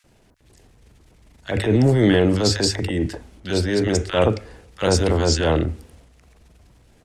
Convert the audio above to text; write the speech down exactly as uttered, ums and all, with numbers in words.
Aquest moviment va ser seguit, dos dies més tard, per Azerbaidjan.